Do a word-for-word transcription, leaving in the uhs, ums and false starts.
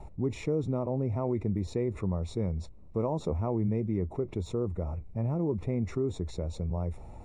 which shows not only how we can be saved from our sins, but also how we may be equipped to serve God, and how to obtain true success in life.